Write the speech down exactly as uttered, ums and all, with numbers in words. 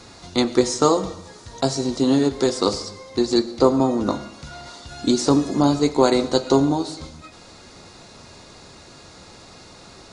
Empezó a sesenta y nueve pesos desde el tomo uno y son más de cuarenta tomos